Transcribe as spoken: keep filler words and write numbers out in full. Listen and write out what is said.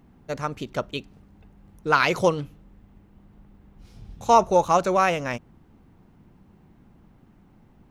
จะทำผิดกับอีกหลายคนครอบครัวเขาจะว่ายังไง